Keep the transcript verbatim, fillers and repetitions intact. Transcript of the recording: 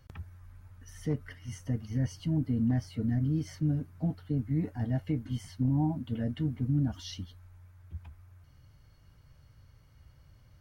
Cette cristallisation des nationalismes contribue à l'affaiblissement de la double monarchie.